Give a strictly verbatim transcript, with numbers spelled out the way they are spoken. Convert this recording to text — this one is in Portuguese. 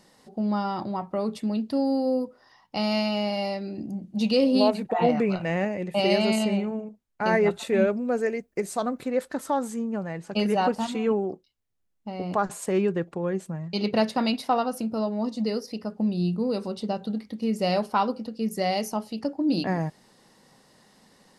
uma, um approach muito é, de guerrilha Love para bombing, ela. né? Ele fez assim É, um. Ah, eu te exatamente. amo, mas ele, ele só não queria ficar sozinho, né? Ele só queria curtir Exatamente. o, o É, passeio depois, né? ele praticamente falava assim, pelo amor de Deus, fica comigo, eu vou te dar tudo que tu quiser, eu falo o que tu quiser, só fica comigo. É.